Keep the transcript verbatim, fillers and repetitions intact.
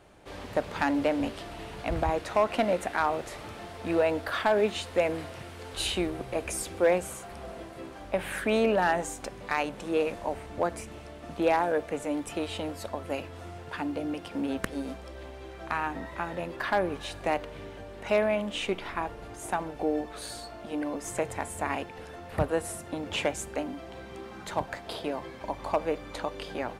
the pandemic. And by talking it out, you encourage them to express a freelanced idea of what their representations of the pandemic may be. Um, I would encourage that parents should have some goals, you know, set aside for this interesting talk cure or COVID talk cure.